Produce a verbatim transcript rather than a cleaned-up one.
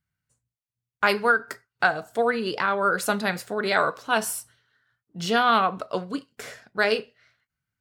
I work a forty hour or sometimes forty hour plus job a week, right?